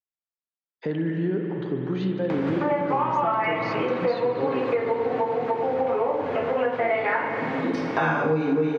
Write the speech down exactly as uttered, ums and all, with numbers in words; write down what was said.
Elle eut lieu entre Bougival et Lille dans le Sarthe sur Vitry-sur-Brûlé. Ah oui, oui.